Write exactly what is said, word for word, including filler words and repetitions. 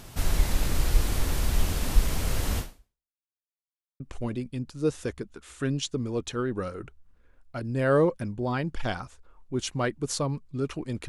Pointing into the thicket that fringed the military road, a narrow and blind path which might with some little inconvenience